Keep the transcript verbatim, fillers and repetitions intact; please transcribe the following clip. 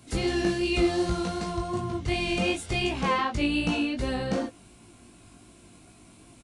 to you. Be stay happy.